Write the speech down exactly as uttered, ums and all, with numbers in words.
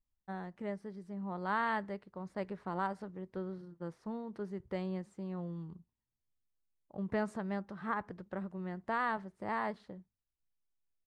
Uma criança desenrolada que consegue falar sobre todos os assuntos e tem assim um, um pensamento rápido para argumentar, você acha?